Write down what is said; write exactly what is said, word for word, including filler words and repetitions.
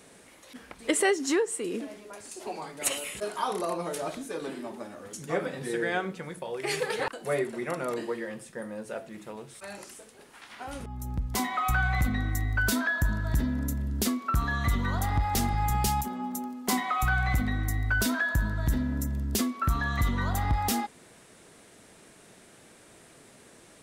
It says juicy. Oh my god. I love her, y'all. She said living on planet Earth. Do you have an Instagram? Can we follow you? Wait, we don't know what your Instagram is after you tell us. Um.